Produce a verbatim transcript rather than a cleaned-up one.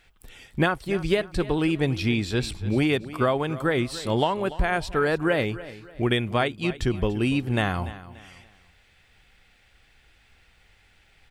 Now, if you've yet to believe in Jesus, we at Grow in Grace, along with Pastor Ed Ray, would invite you to believe now.